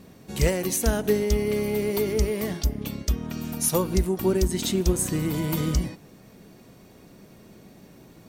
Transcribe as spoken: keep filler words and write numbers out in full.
Queres saber? Só vivo por existir você.